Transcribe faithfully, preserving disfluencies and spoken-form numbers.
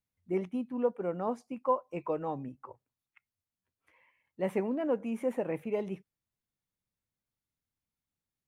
del título Pronóstico Económico. La segunda noticia se refiere al discurso